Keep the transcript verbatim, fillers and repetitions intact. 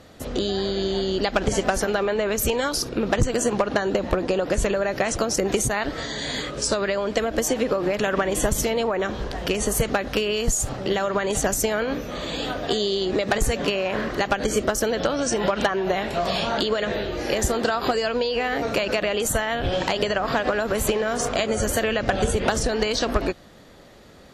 Y la participación también de vecinos me parece que es importante, porque lo que se logra acá es concientizar sobre un tema específico que es la urbanización, y bueno, que se sepa qué es la urbanización, y me parece que la participación de todos es importante. Y bueno, es un trabajo de hormiga que hay que realizar, hay que trabajar con los vecinos, es necesario la participación de ellos porque